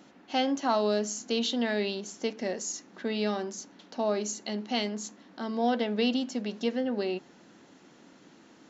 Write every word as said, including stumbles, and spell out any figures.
Hand towels, stationery, stickers, crayons, toys, and pens are more than ready to be given away.